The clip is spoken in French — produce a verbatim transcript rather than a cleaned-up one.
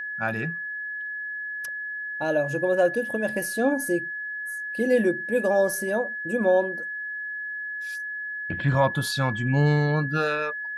Allez. Alors, je commence à la toute première question, c'est quel est le plus grand océan du monde? Le plus grand océan du monde.